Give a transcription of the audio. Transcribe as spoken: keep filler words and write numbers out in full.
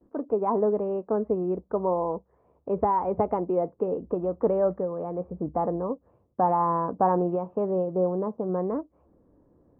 porque ya logré conseguir como esa, esa cantidad que, que yo creo que voy a necesitar, ¿no? Para, para mi viaje de, de una semana.